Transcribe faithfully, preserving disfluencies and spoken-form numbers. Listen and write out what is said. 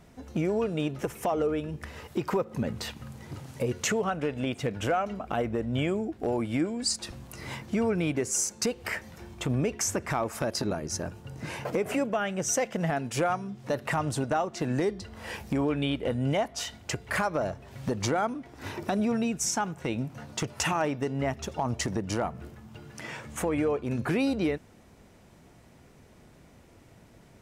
you will need the following equipment. A two hundred liter drum, either new or used. You will need a stick to mix the cow fertilizer. If you're buying a second-hand drum that comes without a lid, you will need a net to cover the drum, and you'll need something to tie the net onto the drum. For your ingredient,